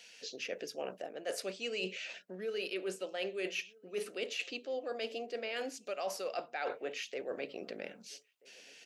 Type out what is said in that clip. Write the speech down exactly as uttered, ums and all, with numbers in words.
relationship is one of them. And that Swahili really, it was the language with which people were making demands, but also about which they were making demands.